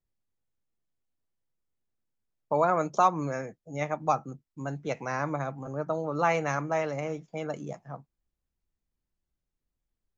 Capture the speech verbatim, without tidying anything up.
เพราะว่ามันซ่อมอย่างเงี้ยครับบอร์ดมันเปียกน้ำครับมันก็ต้องไล่น้ำไล่อะไรให้ให้ละเอียดครับ